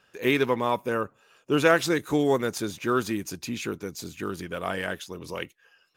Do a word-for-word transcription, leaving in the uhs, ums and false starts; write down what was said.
eight of them out there. There's actually a cool one that says Jersey. It's a t-shirt that says Jersey that I actually was like,